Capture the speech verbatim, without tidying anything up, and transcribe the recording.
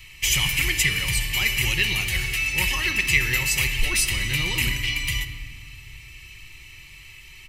Softer materials like wood and leather, or harder materials like porcelain and aluminum.